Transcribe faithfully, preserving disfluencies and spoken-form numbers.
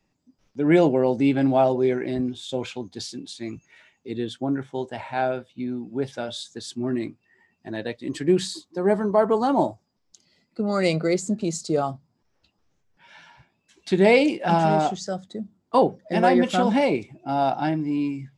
the real world, even while we are in social distancing. It is wonderful to have you with us this morning. And I'd like to introduce the Reverend Barbara Lemmel. Good morning, grace and peace to y'all. Today, uh, introduce yourself too. Oh, and, and I'm Mitchell from? Hay. Uh, I'm the